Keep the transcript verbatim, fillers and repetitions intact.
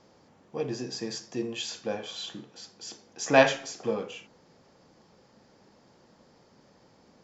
Why does it say stinge slash slash splurge?